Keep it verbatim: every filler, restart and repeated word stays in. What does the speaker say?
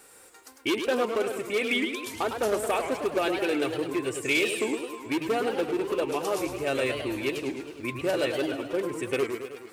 ಇಂತಹ ಪರಿಸ್ಥಿತಿಯಲ್ಲಿ ಅಂತಹ ಸಾಕಷ್ಟು ದಾನಿಗಳನ್ನು ಹೊಂದಿದ ಶ್ರೇಯಸ್ಸು ವಿದ್ಯಾನಂದ ಗುರುಕುಲ ಮಹಾವಿದ್ಯಾಲಯದ್ದು ಎಂದು ವಿದ್ಯಾಲಯವನ್ನು ಬಣ್ಣಿಸಿದರು.